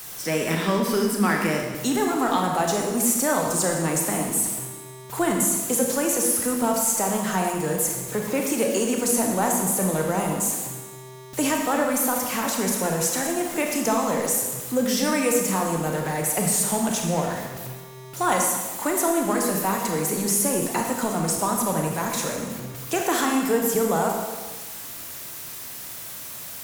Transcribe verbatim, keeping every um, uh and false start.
Stay at Whole Foods Market. Even when we're on a budget, we still deserve nice things. Quince is a place to scoop up stunning high-end goods for fifty to eighty percent less than similar brands. They have buttery soft cashmere sweaters starting at fifty dollars, luxurious Italian leather bags, and so much more. Plus, Quince only works with factories that use safe, ethical, and responsible manufacturing. Get the high-end goods you'll love